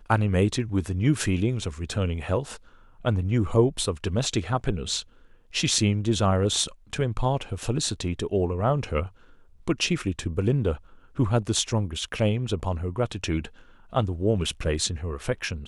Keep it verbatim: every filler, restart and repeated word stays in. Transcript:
Animated with the new feelings of returning health and the new hopes of domestic happiness, she seemed desirous to impart her felicity to all around her, but chiefly to Belinda, who had the strongest claims upon her gratitude and the warmest place in her affections.